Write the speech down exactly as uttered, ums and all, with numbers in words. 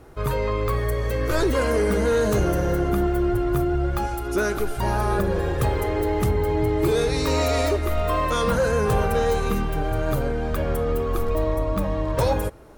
Thank you, Father.